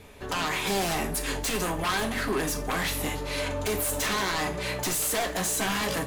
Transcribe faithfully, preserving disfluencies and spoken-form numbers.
our hands to the one who is worth it. It's time to set aside the